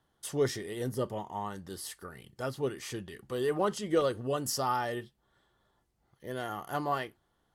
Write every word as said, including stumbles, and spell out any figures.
swoosh it, it ends up on, on the screen. That's what it should do. But it, once you go like one side, you know, I'm like,